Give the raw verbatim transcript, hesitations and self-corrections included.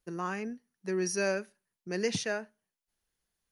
the line, the reserve, militia.